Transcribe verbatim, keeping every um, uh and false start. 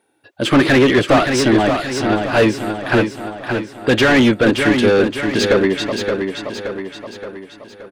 I just want to kind of get your thoughts and like, uh, how kind of, kind of the journey you've been through to discover yourself, discover yourself, discover yourself, discover yourself.